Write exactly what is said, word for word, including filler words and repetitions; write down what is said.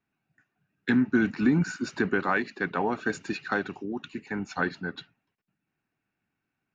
Im Bild links ist der Bereich der Dauerfestigkeit rot gekennzeichnet.